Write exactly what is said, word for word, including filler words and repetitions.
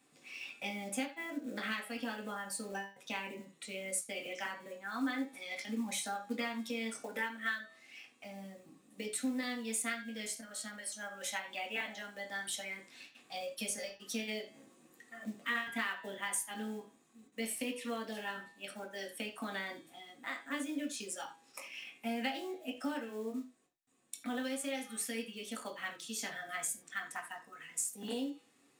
طبق حرفایی که حالا با هم صحبت کردیم توی سری قبل اینا، من خیلی مشتاق بودم که خودم هم بتونم یه سهمی داشته باشم، بتونم روشنگری انجام بدم، شاید کسایی که تعقل هستن و به فکر وادارم یه خورده فکر کنن از اینجور چیزا. و این کار رو حالا با یه سری از دوستای دیگه که خب هم کیش هم هستیم، هم تفکر هستیم،